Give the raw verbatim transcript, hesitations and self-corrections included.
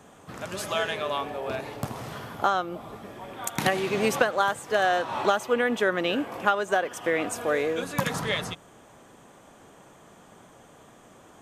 I'm just learning along the way. Um, now you, you spent last, uh, last winter in Germany. How was that experience for you? It was a good experience.